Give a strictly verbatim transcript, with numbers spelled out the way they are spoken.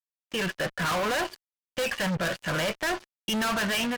fils de taules, text en versaletes i noves eines